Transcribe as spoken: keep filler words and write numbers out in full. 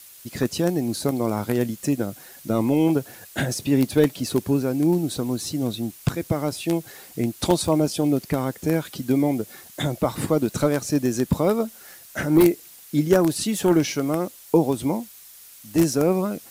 chrétienne et nous sommes dans la réalité d'un, d'un monde spirituel qui s'oppose à nous. Nous sommes aussi dans une préparation et une transformation de notre caractère qui demande parfois de traverser des épreuves. Mais il y a aussi sur le chemin, heureusement, des œuvres